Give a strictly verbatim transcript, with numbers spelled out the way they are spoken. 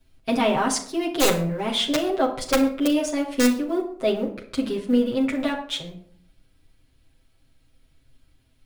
And I ask you again, rashly and obstinately as I fear you will think, to give me the introduction.